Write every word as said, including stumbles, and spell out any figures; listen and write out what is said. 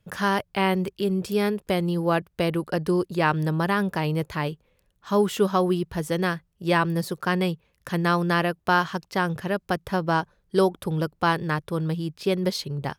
ꯈꯥ and Indian ꯄꯦꯟꯅꯤꯋꯔꯊ ꯄꯦꯔꯨꯛ ꯑꯗꯨ ꯌꯥꯝꯅ ꯃꯔꯥꯡ ꯀꯥꯏꯅ ꯊꯥꯏ, ꯍꯧꯁꯨ ꯍꯧꯢ ꯐꯖꯅ, ꯌꯥꯝꯅꯁꯨ ꯀꯥꯟꯅꯩ ꯈꯅꯥꯎ ꯅꯥꯔꯛꯄ, ꯍꯛꯆꯥꯡ ꯈꯔ ꯄꯠꯊꯕ, ꯂꯣꯛ ꯊꯨꯡꯂꯛꯄ, ꯅꯥꯇꯣꯟ ꯃꯍꯤ ꯆꯦꯟꯕꯁꯤꯡꯗ꯫